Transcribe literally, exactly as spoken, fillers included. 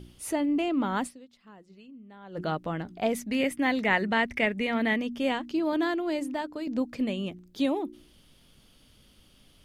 Sunday ਮਾਸ ਵਿੱਚ ਹਾਜ਼ਰੀ ਨਾ ਲਗਾ ਪਾਉਣਾ। ਐਸ ਬੀ ਐਸ ਨਾਲ ਗੱਲਬਾਤ ਕਰਦਿਆਂ ਉਹਨਾਂ ਨੇ ਕਿਹਾ ਕਿ ਉਹਨਾਂ ਨੂੰ ਇਸ ਦਾ ਕੋਈ ਦੁੱਖ ਨਹੀਂ ਹੈ। ਕਿਉਂ?